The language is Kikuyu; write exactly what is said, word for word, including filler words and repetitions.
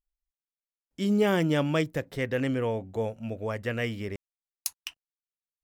inyanya maita kenda nĩ mĩrongo mũgwanja na igĩrĩ.